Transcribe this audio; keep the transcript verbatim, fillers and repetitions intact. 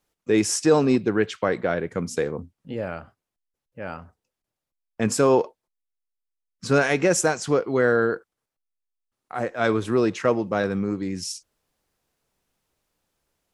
they still need the rich white guy to come save them. Yeah. Yeah. And so, so I guess that's what, where I, I was really troubled by the movies.